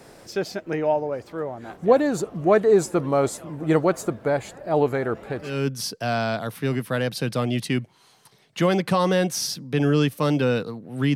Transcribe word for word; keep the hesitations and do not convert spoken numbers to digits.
consistently all the way through on that. What is what is the most, you know, what's the best elevator pitch? Uh, our Feel Good Friday episode's on YouTube. Join the comments. Been really fun to read